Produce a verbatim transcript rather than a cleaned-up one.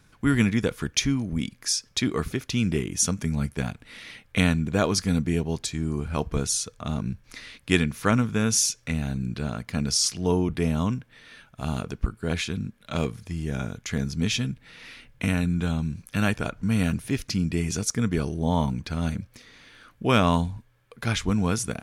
We were going to do that for two weeks, two or fifteen days, something like that. And that was going to be able to help us um, get in front of this and uh, kind of slow down uh, the progression of the uh, transmission. And um, and I thought, man, fifteen days, that's going to be a long time. Well, gosh, when was that?